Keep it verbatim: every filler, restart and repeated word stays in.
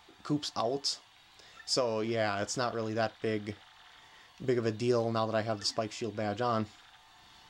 coops out. So yeah, it's not really that big, big of a deal now that I have the Spike Shield badge on.